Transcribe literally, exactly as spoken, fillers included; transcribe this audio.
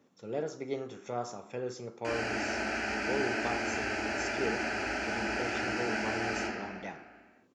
So let us begin to trust our fellow Singaporeans' bold parts and skill to do fashionable miners around them.